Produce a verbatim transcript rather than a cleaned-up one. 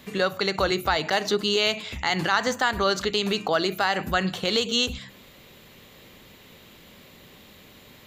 Playoff के लिए qualify कर चुकी है एंड राजस्थान रॉयल्स की टीम भी क्वालिफायर वन खेलेगी।